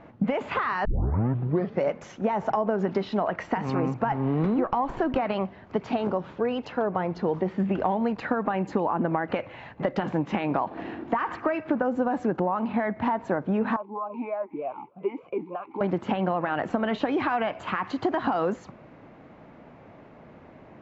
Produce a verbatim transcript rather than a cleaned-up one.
This has with it, yes, all those additional accessories, mm-hmm. but you're also getting the tangle-free turbine tool. This is the only turbine tool on the market that doesn't tangle. That's great for those of us with long-haired pets, or if you have long hair, yeah. this is not going to tangle around it. So I'm going to show you how to attach it to the hose.